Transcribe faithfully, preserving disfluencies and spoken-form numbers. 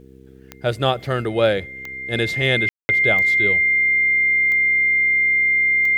has not turned away, and his hand is stretched out still.